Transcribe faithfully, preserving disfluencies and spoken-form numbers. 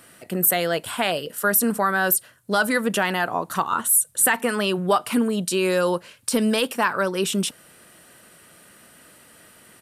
I can say like, hey, first and foremost, love your vagina at all costs. Secondly, what can we do to make that relationship